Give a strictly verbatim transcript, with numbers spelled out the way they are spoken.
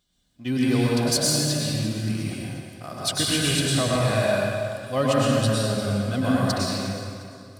knew the Old Testament, knew the, uh, the scriptures, who probably had large numbers of them memorized.